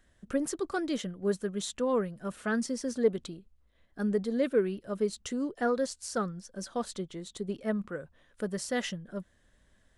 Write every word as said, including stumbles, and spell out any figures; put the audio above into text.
The principal condition was the restoring of Francis's liberty and the delivery of his two eldest sons as hostages to the emperor for the cession of